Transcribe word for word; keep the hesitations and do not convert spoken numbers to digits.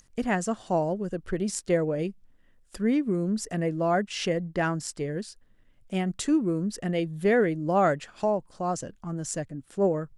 It has a hall with a pretty stairway, three rooms and a large shed downstairs, and two rooms and a very large hall closet on the second floor.